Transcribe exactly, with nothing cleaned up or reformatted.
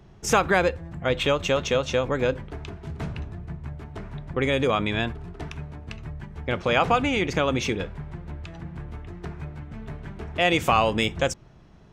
Stop, grab it. All right, chill, chill, chill, chill. We're good. What are you gonna do on me, man? You gonna play up on me, or you're just gonna let me shoot it? And he fouled me. That's